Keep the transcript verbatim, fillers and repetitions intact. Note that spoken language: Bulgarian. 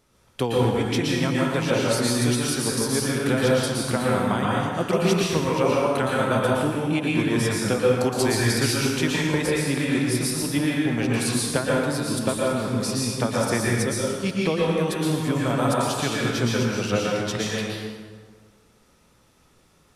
теория, че някои държави ще се вакцинират гражданите до края на май, а други ще продължават до края на лятото или дори есента. Курц заяви също, че европейските лидери са споделили помежду си данните за доставка на ваксини тази седмица и той е установил нарастващи различия между държавите членки.